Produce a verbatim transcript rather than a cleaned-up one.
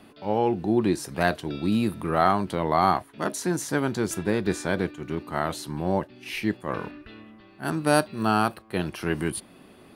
all goodies that we've grown to love. But since seventies they decided to do cars more cheaper, and that not contributes